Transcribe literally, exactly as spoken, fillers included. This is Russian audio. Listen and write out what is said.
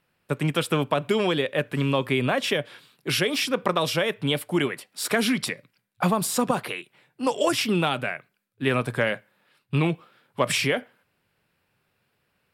Это не то, что вы подумали, это немного иначе. Женщина продолжает не вкуривать. «Скажите, а вам с собакой? Ну, очень надо!» Лена такая: «Ну, вообще...»